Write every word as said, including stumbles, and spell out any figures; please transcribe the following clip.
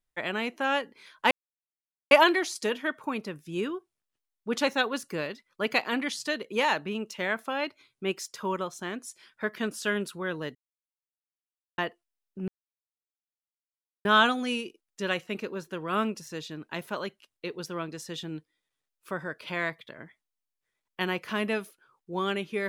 And I thought I, I understood her point of view, which I thought was good. Like, I understood, yeah, being terrified makes total sense. Her concerns were legit. But not only did I think it was the wrong decision, I felt like it was the wrong decision for her character. And I kind of want to hear